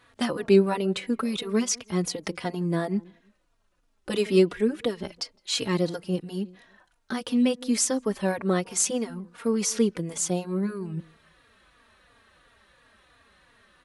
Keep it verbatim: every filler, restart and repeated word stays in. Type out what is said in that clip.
"That would be running too great a risk," answered the cunning nun. "But if you approved of it," she added, looking at me, "I can make you sup with her at my casino, for we sleep in the same room."